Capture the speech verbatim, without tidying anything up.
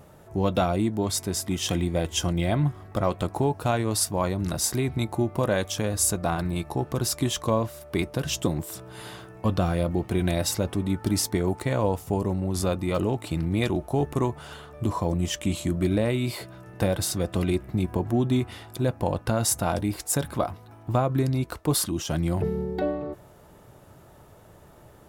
V oddaji boste slišali več o njem, prav tako kaj o svojem nasledniku poreče sedanji koprski škof Peter Štumpf. Oddaja bo prinesla tudi prispevke o forumu za dialog in mir v Kopru, duhovniških jubilejih ter svetoletni pobudi Lepota starih cerkva. Vabljeni k poslušanju.